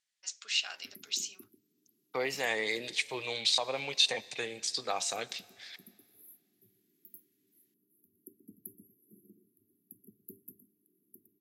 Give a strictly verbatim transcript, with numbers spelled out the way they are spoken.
mais puxado ainda por cima. Pois é, ele, tipo, não sobra muito tempo pra gente estudar, sabe?